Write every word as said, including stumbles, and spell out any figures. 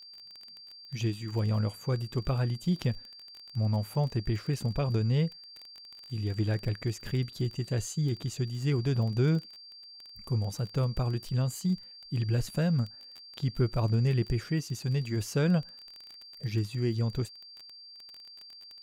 Jésus, voyant leur foi, dit au paralytique : « Mon enfant, tes péchés sont pardonnés. » Il y avait là quelques scribes qui étaient assis et qui se disaient au-dedans d'eux : « Comment cet homme parle-t-il ainsi ? Il blasphème. Qui peut pardonner les péchés si ce n'est Dieu seul ?» Jésus ayant aussi